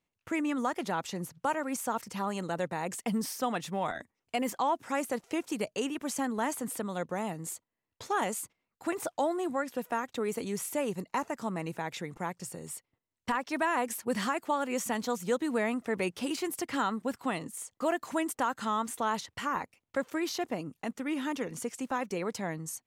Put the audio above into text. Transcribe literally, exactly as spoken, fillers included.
premium luggage options, buttery soft Italian leather bags, and so much more. And is all priced at fifty to eighty percent less than similar brands. Plus, Quince only works with factories that use safe and ethical manufacturing practices. Pack your bags with high-quality essentials you'll be wearing for vacations to come with Quince. Go to quince.com slash pack for free shipping and three sixty-five day returns.